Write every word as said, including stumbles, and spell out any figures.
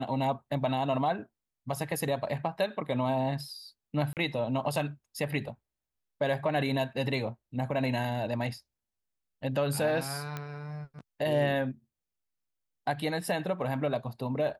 una empanada normal, pasa que sería, es pastel porque no es, no es frito, no, o sea, sí es frito, pero es con harina de trigo, no es con harina de maíz. Entonces, Ah, ok. eh, aquí en el centro, por ejemplo, la costumbre